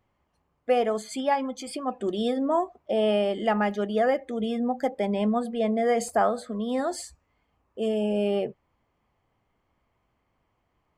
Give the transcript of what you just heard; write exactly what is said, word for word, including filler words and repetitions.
pero sí hay muchísimo turismo. Eh, la mayoría de turismo que tenemos viene de Estados Unidos. Eh,